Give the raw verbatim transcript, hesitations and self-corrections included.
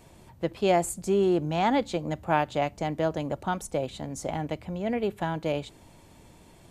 The P S D managing the project and building the pump stations, and the Community Foundation